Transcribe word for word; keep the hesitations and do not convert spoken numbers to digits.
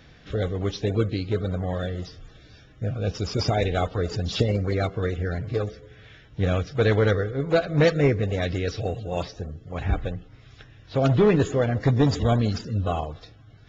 forever, which they would be given the mores. You know, that's a society that operates in shame. We operate here on guilt. You know, it's, but whatever. That may, may have been the idea. It's all lost in what happened. So I'm doing this story, and I'm convinced Rummy's involved.